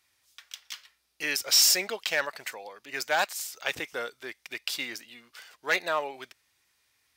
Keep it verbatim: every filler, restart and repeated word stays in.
is a single camera controller, because that's, I think, the, the, the key is that you, right now with